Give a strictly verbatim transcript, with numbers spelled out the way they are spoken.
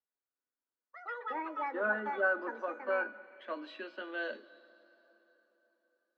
Yani, yani, mutfakta Yani, yani, çalışıyorsan mutfakta ve çalışıyorsan ve